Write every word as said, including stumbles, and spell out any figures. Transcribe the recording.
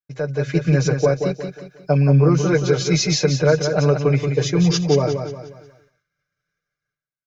activitat de fitness aquàtic amb nombrosos exercicis centrats en la tonificació muscular.